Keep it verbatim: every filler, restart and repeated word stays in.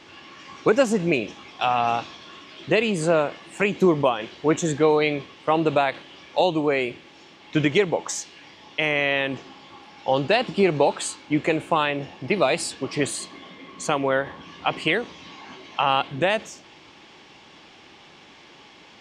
What does it mean? Uh, there is a free turbine which is going from the back all the way to the gearbox, and on that gearbox you can find a device which is somewhere up here uh, that